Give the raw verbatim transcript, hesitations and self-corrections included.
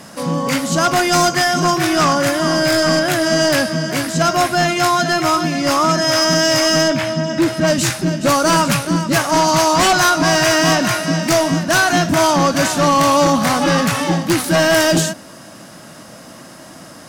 امشب یاد ما میاره، امشب به یاد ما میاره. دوستش دارم یه عالمه، دختر پادشاه همه دوستش